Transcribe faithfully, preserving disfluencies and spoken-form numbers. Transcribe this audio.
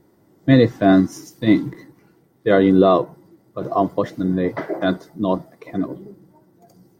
Many fans think they are in love, but unfortunately that's not canon.